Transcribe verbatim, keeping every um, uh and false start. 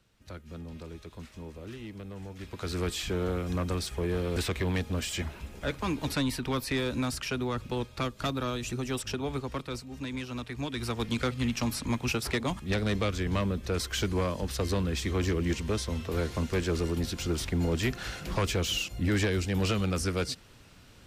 Tak, będą dalej to kontynuowali i będą mogli pokazywać nadal swoje wysokie umiejętności. A jak pan oceni sytuację na skrzydłach, bo ta kadra, jeśli chodzi o skrzydłowych, oparta jest w głównej mierze na tych młodych zawodnikach, nie licząc Makuszewskiego? Jak najbardziej mamy te skrzydła obsadzone, jeśli chodzi o liczbę. Są to, jak pan powiedział, zawodnicy przede wszystkim młodzi, chociaż Józia już nie możemy nazywać